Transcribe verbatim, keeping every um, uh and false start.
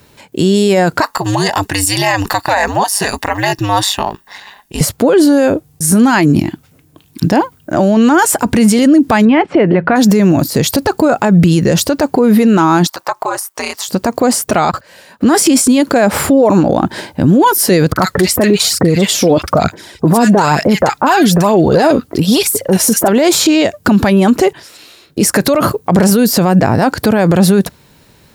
И как мы определяем, какая эмоция управляет малышом? Используя знания. Да? У нас определены понятия для каждой эмоции. Что такое обида, что такое вина, что такое стыд, что такое страх. У нас есть некая формула эмоций, вот как кристаллическая решетка. Вода – это эйч два о. Да? Есть составляющие компоненты, из которых образуется вода, да, которая образует